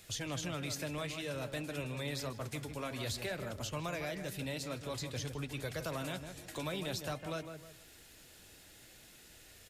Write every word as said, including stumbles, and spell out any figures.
La nacionalista no hagi de dependre només del Partit Popular i Esquerra. Pasqual Maragall defineix l'actual situació política catalana com a inestable